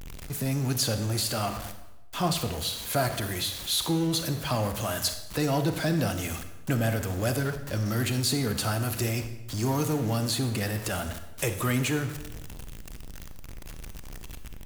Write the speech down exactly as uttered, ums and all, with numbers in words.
Everything would suddenly stop. Hospitals, factories, schools, and power plants, they all depend on you. No matter the weather, emergency, or time of day, you're the ones who get it done. At Grainger,